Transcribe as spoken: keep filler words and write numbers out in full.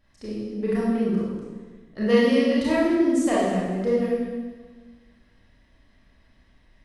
to become nimble, and then you determine instead, Magnituder,